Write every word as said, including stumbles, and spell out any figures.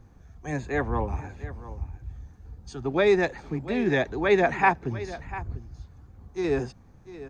man is ever alive. So the way that we do that, the way that happens is